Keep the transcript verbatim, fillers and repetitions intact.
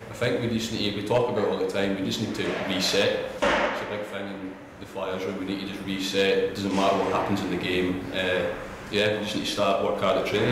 I think we just need to, we talk about it all the time, we just need to reset. It's a big thing in the Flyers room, we need to just reset. It doesn't matter what happens in the game. Uh, yeah, we just need to start work hard at training.